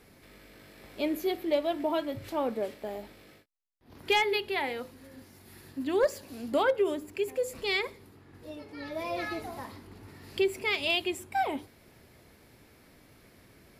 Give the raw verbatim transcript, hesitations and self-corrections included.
इनसे फ्लेवर बहुत अच्छा हो जाता है। क्या लेके आए हो? जूस? दो जूस किस किस के हैं? एक मेरा एक इसका। किसका? एक इसका है।